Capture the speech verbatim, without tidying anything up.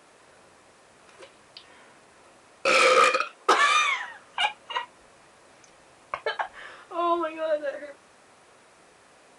Oh my god, that hurt.